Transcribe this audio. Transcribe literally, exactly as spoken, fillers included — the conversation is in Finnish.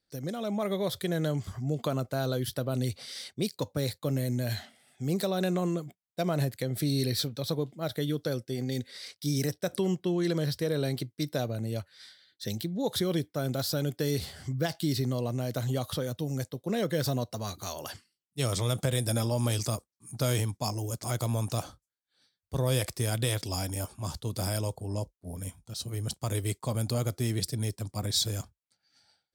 Minä olen Marko Koskinen, mukana täällä ystäväni Mikko Pehkonen. Minkälainen on tämän hetken fiilis? Tuossa kun äsken juteltiin, niin kiirettä tuntuu ilmeisesti edelleenkin pitävän ja senkin vuoksi osittain tässä nyt ei väkisin olla näitä jaksoja tungettu, kun ei oikein sanottavaakaan ole. Joo, sellainen perinteinen lomilta töihin paluu, että aika monta projektia ja deadlinea mahtuu tähän elokuun loppuun, niin tässä on viimeistä pari viikkoa menty aika tiiviisti niiden parissa ja